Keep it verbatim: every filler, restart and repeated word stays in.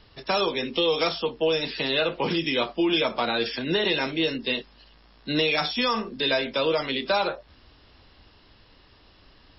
Estado que en todo caso pueden generar políticas públicas para defender el ambiente, negación de la dictadura militar.